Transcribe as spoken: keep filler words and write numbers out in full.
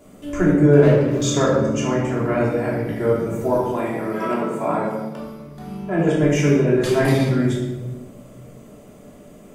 It's pretty good. I can start with the jointer rather than having to go to the four plane or the number five. And just make sure that it is ninety degrees